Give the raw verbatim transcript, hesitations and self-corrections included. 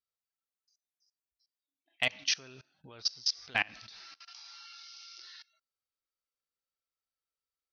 Actual versus planned.